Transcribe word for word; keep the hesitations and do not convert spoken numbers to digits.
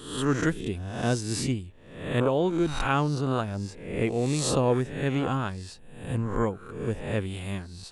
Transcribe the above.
were drifting as the sea, and all good towns and lands they only saw with heavy eyes and broke with heavy hands.